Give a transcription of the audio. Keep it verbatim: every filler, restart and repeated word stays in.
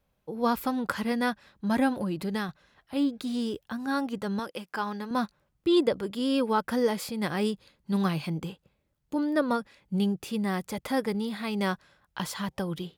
ꯋꯥꯐꯝ ꯈꯔꯅ ꯃꯔꯝ ꯑꯣꯏꯗꯨꯅ ꯑꯩꯒꯤ ꯑꯉꯥꯡꯒꯤꯗꯃꯛ ꯑꯦꯀꯥꯎꯟꯠ ꯑꯃ ꯄꯤꯗꯕꯒꯤ ꯋꯥꯈꯜ ꯑꯁꯤꯅ ꯑꯩ ꯅꯨꯡꯉꯥꯏꯍꯟꯗꯦ꯫ ꯄꯨꯝꯅꯃꯛ ꯅꯤꯡꯊꯤꯅ ꯆꯠꯊꯒꯅꯤ ꯍꯥꯏꯅ ꯑꯥꯁꯥ ꯇꯧꯔꯤ꯫